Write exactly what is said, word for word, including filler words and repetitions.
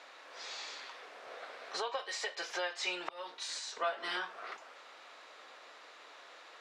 Because I've got this set to thirteen volts right now.